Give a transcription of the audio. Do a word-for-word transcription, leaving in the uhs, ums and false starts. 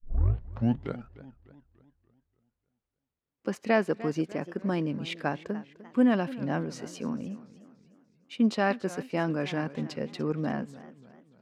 Păstrează poziția cât mai nemișcată până la finalul sesiunii și încearcă să fie angajat în ceea ce urmează.